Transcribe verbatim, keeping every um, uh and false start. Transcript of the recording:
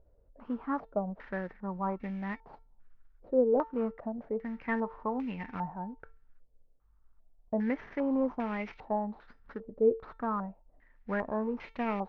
He has gone further away than that. To a lovelier country than California, I hope. And Miss Celia's eyes turned to the deep sky, where early stars